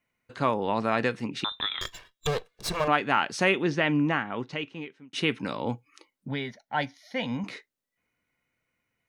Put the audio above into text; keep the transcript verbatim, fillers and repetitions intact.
Cole, although I don't think she... But someone like that. Say it was them now, taking it from Chibnall, with, I think,